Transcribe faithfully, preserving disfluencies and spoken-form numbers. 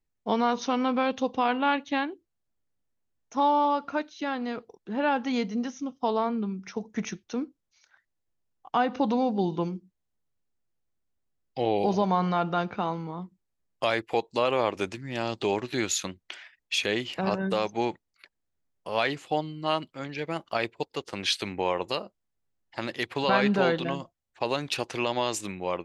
Ondan sonra böyle toparlarken ta kaç yani herhalde yedinci sınıf falandım. Çok küçüktüm. iPod'umu buldum. O O zamanlardan kalma. iPod'lar vardı değil mi ya? Doğru diyorsun. Şey, hatta Evet. bu iPhone'dan önce ben iPod'la tanıştım bu arada. Hani Apple'a Ben ait de öyle. olduğunu falan hiç hatırlamazdım bu arada.